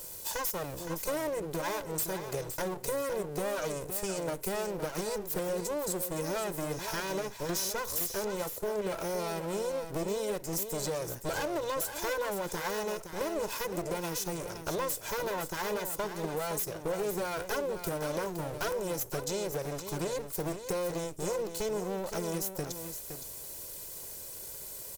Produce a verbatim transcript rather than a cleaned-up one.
حصل وكان الدعاء مسجل أو كان الداعي في مكان بعيد، فيجوز في هذه الحالة للشخص أن يقول آمين بنية الاستجابة، لأن الله سبحانه وتعالى لم يحدد لنا شيئا. الله سبحانه وتعالى فضل واسع، وإذا أمكن له أن يستجيب للقريب فبالتالي يمكنه أن يستجيب.